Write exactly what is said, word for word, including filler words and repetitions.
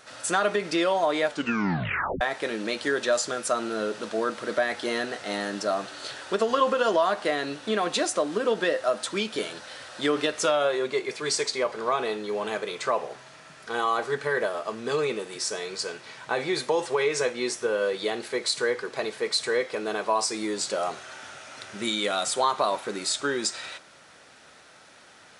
It's not a big deal. All you have to do is back in and make your adjustments on the, the board, put it back in, and um, with a little bit of luck and, you know, just a little bit of tweaking, you'll get uh, you'll get your three sixty up and running and you won't have any trouble. Now, I've repaired a, a million of these things, and I've used both ways. I've used the yen fix trick or penny fix trick, and then I've also used uh, the uh, swap out for these screws.